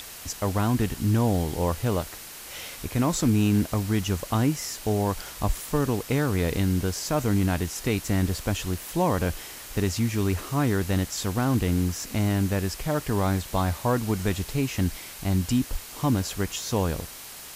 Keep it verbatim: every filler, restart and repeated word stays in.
a rounded knoll or hillock. It can also mean a ridge of ice or a fertile area in the southern United States and especially Florida that is usually higher than its surroundings and that is characterized by hardwood vegetation and deep humus-rich soil.